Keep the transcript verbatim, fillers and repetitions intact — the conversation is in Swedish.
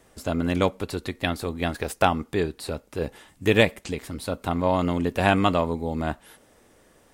Men i loppet så tyckte jag han såg ganska stampig ut så att, eh, direkt liksom. Så att han var nog lite hämmad av att gå med